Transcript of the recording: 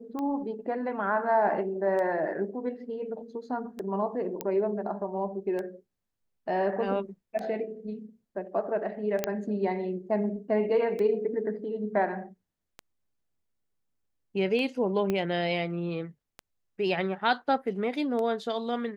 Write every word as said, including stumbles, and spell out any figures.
تو بيتكلم على ال- ركوب الخيل خصوصا في المناطق القريبة من الأهرامات وكده. آه كنت اه بشارك فيه في الفترة الأخيرة، فأنتي يعني كان كانت جاية في بالي فكرة الخيل دي فعلا. يا ريت والله. انا يعني يعني حاطه في دماغي ان هو ان شاء الله من